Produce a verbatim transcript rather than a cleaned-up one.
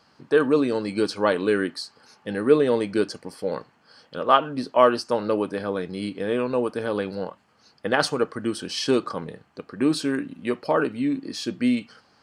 they're really only good to write lyrics, and they're really only good to perform. And a lot of these artists don't know what the hell they need, and they don't know what the hell they want. And that's where the producer should come in. The producer, your part of you, it should be